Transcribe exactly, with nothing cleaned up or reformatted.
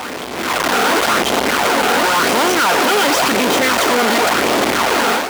Nice to be transformed.